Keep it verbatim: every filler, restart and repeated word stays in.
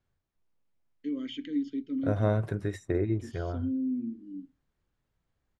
Eu acho que é isso aí também, cara. Aham, trinta e seis, Que sei lá. são